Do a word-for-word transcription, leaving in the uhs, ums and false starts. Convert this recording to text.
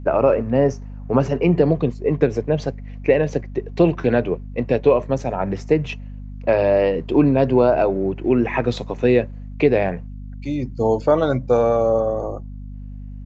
لاراء الناس. ومثلا انت ممكن انت بذات نفسك تلاقي نفسك ت- تلقي ندوه، انت تقف مثلا على الستيج، آه تقول ندوه او تقول حاجه ثقافيه كده يعني. اكيد هو فعلا انت